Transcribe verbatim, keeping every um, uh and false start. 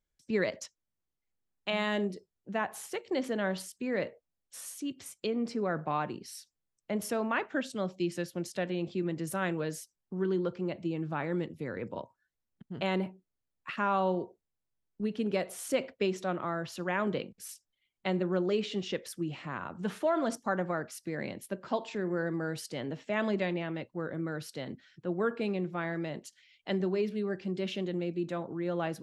spirit. And that sickness in our spirit seeps into our bodies. And so my personal thesis when studying human design was really looking at the environment variable mm-hmm. and how we can get sick based on our surroundings and the relationships we have, the formless part of our experience, the culture we're immersed in, the family dynamic we're immersed in, the working environment, and the ways we were conditioned and maybe don't realize